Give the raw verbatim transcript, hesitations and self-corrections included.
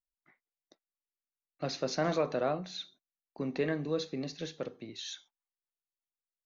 Les façanes laterals contenen dues finestres per pis.